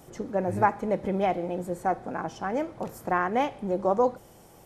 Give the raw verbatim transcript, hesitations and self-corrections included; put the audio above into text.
ću ga nazvati neprimjerenim za sad ponašanjem, od strane njegovog